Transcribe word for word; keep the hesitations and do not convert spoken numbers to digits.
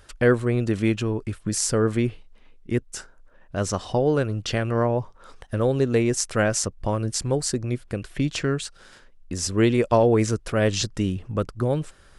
every individual if we survey it as a whole and in general, and only lay stress upon its most significant features, is really always a tragedy, but gone